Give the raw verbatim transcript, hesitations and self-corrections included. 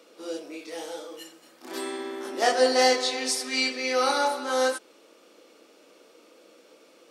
put me down. I never let you sweep me off my feet.